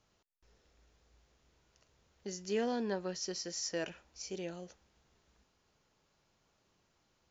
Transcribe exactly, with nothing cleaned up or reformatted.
сделано в ссср сериал